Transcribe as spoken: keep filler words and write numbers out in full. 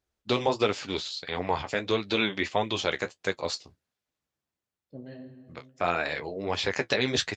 دول مصدر الفلوس، يعني هم حرفيا دول دول اللي بيفندوا شركات التك اصلا. تمام. ف وشركات التأمين مش